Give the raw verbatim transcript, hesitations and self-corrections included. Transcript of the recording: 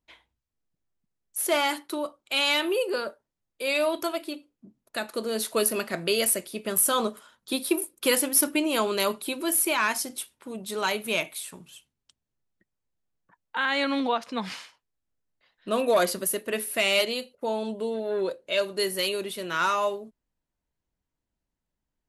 Certo. É, amiga, eu tava aqui catucando as coisas na minha cabeça aqui, pensando, que que queria saber sua opinião, né? O que você acha, tipo, de live actions? Ah, eu não gosto, não. Não gosta? Você prefere quando é o desenho original?